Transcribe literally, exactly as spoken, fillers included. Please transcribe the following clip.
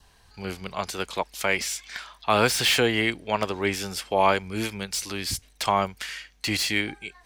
movement onto the clock face. I'll also show you one of the reasons why movements lose time due to